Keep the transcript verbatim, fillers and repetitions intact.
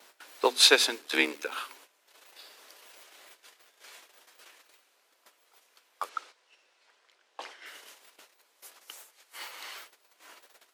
tot zesentwintig.